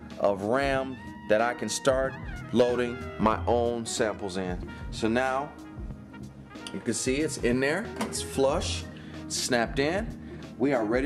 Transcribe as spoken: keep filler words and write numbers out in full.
of RAM that I can start loading my own samples in. So now you can see it's in there, it's flush, it's snapped in. We are ready